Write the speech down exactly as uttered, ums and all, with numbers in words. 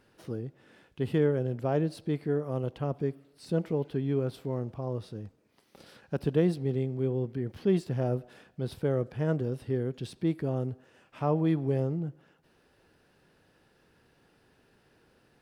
to hear an invited speaker on a topic central to U S foreign policy. At today's meeting, we will be pleased to have Miz Farah Pandith here to speak on how we win